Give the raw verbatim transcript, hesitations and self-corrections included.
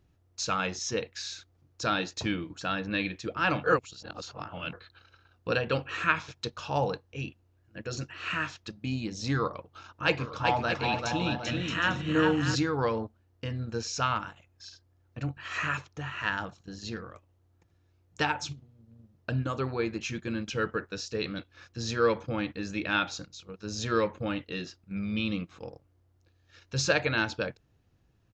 size six, size two, size negative two. I don't know this file, but I don't have to call it eight. There doesn't have to be a zero. I could call I that eighteen and have no zero in the size. I don't have to have the zero. That's another way that you can interpret the statement, the zero point is the absence, or the zero point is meaningful. The second aspect,